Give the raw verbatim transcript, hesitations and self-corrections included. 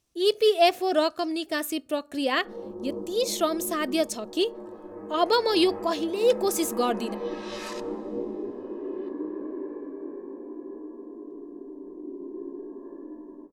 EPFO रकम निकासी प्रक्रिया यति श्रमसाध्य छ कि अब म यो कहिल्यै कोसिस गर्दिनँ।